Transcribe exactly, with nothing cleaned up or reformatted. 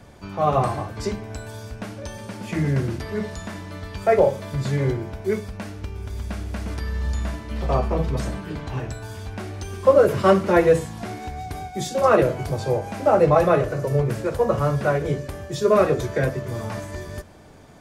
はち、きゅう、最後じゅう、肩温きましたね。はい、今度はですね、反対です。後ろ回りをやっていきましょう。今はね、前回りやったと思うんですが、今度は反対に後ろ回りをじゅっかいやっていきます。